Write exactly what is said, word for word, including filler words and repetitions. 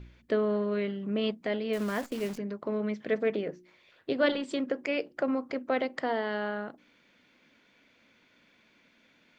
el metal y demás siguen siendo como mis preferidos. Igual y siento que como que para cada